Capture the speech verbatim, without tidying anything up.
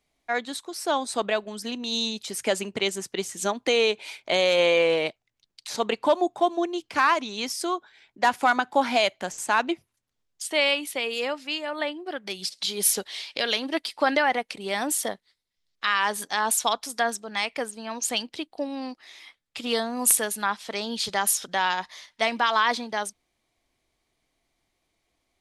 maior discussão sobre alguns limites que as empresas precisam ter, é, sobre como comunicar isso da forma correta, sabe? Sei, sei, eu vi, eu lembro des- disso. Eu lembro que quando eu era criança, as, as fotos das bonecas vinham sempre com crianças na frente das, da, da embalagem das